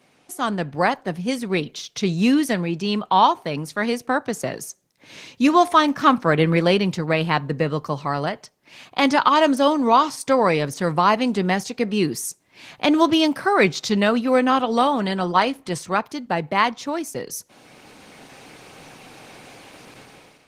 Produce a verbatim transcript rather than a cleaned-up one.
on the breadth of his reach to use and redeem all things for his purposes. You will find comfort in relating to Rahab the biblical harlot and to Autumn's own raw story of surviving domestic abuse, and will be encouraged to know you are not alone in a life disrupted by bad choices.